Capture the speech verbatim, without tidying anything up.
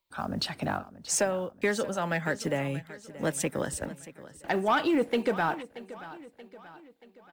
and check it out. So here's what was on my heart today. Let's take a listen. I want you to think about